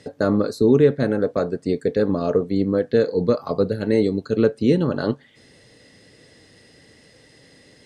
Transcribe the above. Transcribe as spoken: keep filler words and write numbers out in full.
නැත්නම් සූර්ය පැනල පද්ධතියකට මාරු වීමට ඔබ අවධානය යොමු කරලා තියෙනවා නම්